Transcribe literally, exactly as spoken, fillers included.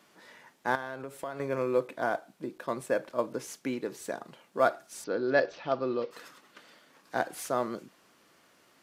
And we're finally going to look at the concept of the speed of sound. Right, so let's have a look at some